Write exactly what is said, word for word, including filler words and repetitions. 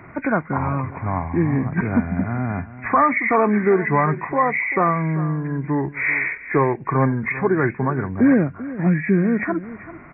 하더라고요. 아, 그렇구나. 예. 예. 프랑스 사람들이 좋아하는 크루아상도 저 그런 소리가 있고 막 이런가요? 예. 아, 이게 참